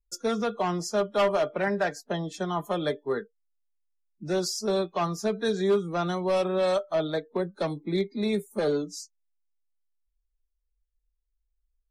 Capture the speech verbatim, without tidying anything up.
discuss the concept of apparent expansion of a liquid. This uh, concept is used whenever uh, a liquid completely fills